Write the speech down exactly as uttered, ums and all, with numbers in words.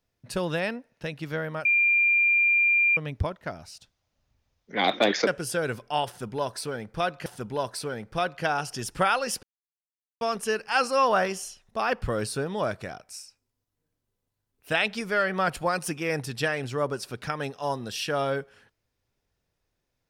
Until then, thank you very much for Swimming Podcast. No, thanks. This episode of Off the Block Swimming Podcast, the Block Swimming Podcast is proudly sponsored, as always, by Pro Swim Workouts. Thank you very much once again to James Roberts for coming on the show.